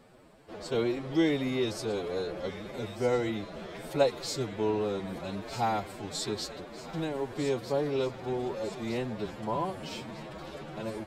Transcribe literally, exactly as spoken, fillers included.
So it really is a, a, a very flexible and, and powerful system. And it will be available at the end of March, and it will